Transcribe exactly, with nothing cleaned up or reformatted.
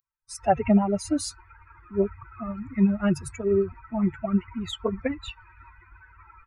static analysis work um, in an ancestral point one D B workbench.